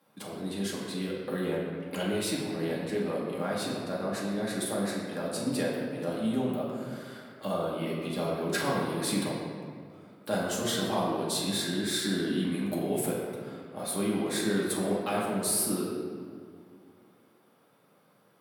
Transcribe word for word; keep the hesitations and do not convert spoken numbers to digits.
从那些手机而言，呃，那些系统而言，这个米 U I 系统在当时应该是算是比较精简的、比较易用的，呃，也比较流畅的一个系统。但说实话，我其实是一名果粉啊，所以我是从 iPhone 四